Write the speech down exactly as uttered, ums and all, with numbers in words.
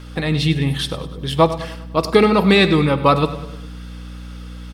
en energie erin gestoken. Dus wat, wat kunnen we nog meer doen, Bart? Wat...